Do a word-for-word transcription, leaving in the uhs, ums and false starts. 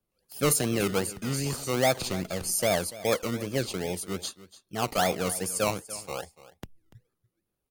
This enables easy selection of cells or individuals which knockout was successful.